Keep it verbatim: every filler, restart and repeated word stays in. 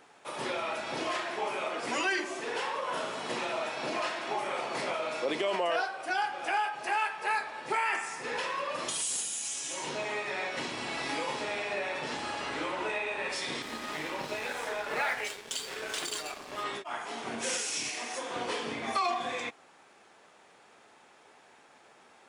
Release. Let it go, Mark. Tuck, tuck, tuck, tuck, tuck. Press.